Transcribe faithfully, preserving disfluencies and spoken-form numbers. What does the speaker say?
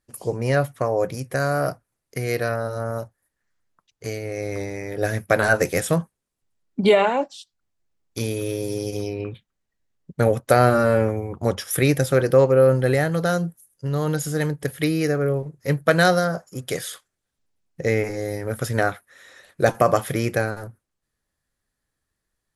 comida favorita era eh, las empanadas de queso Ya, y me gustaban mucho fritas sobre todo, pero en realidad no tan, no necesariamente frita, pero empanada y queso. Eh, me fascinaba. Las papas fritas,